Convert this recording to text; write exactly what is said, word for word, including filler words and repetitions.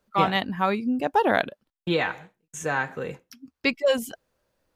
on yeah. it and how you can get better at it. Yeah, exactly. Because